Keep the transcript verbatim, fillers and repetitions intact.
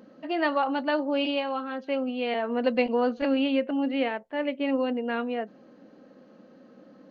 लेकिन अब मतलब हुई है, वहां से हुई है, मतलब बंगाल से हुई है, ये तो मुझे याद था, लेकिन वो नहीं, नाम याद।